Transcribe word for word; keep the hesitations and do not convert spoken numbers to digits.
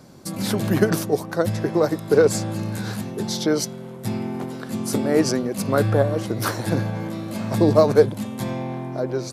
It's a beautiful country like this. It's just, it's amazing. It's my passion. I love it. I just